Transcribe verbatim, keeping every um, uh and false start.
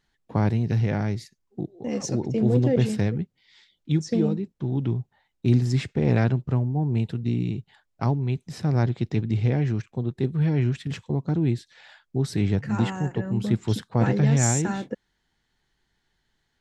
quarenta reais. O, É, só que o, o tem povo não muita gente. percebe. E o pior Sim. de tudo, eles esperaram para um momento de aumento de salário que teve de reajuste. Quando teve o reajuste, eles colocaram isso. Ou seja, descontou como se Caramba, fosse que quarenta reais palhaçada.